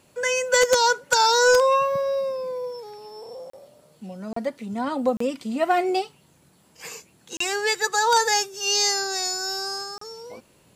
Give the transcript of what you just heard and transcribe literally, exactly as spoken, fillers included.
මොනවද පිනා ඔබ මේ කියවන්නේ? කියව එක තමයි දැන් කියවේ.